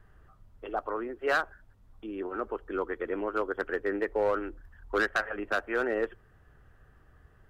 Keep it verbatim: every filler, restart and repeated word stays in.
en la provincia y bueno, pues lo que queremos, lo que se pretende con, con esta realización es